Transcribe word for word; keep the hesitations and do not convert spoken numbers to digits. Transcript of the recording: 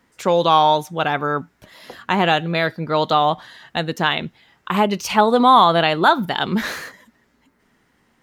troll dolls, whatever. I had an American Girl doll at the time. I had to tell them all that I love them.